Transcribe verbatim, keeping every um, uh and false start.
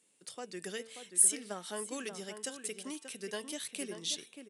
trois degrés, Sylvain Ringot, le directeur technique de Dunkerque L N G.